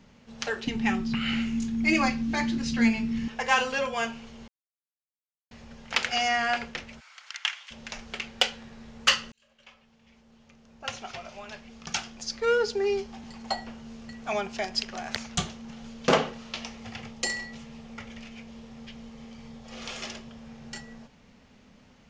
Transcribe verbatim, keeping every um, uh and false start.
thirteen pounds. Anyway, back to the straining. I got a little one, and that's not what I wanted. Excuse me. I want a fancy glass.